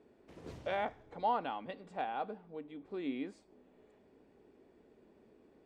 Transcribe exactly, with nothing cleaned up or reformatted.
Eh, come on now, I'm hitting tab. Would you please?